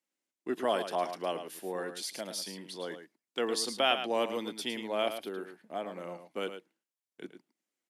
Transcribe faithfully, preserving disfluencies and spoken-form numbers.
we probably talked about it before. It just kind of seems like there was some bad blood when the team left, or I don't know, but it,